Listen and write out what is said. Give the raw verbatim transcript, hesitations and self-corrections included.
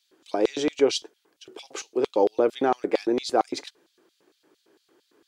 players who just, just pops up with a goal every now and again, and he's that he's